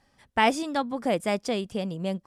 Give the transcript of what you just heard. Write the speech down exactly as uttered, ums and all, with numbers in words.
百姓都不可以在这一天里面